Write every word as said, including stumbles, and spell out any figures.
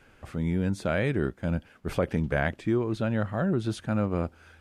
offering you insight or kind of reflecting back to you what was on your heart? Or was this kind of a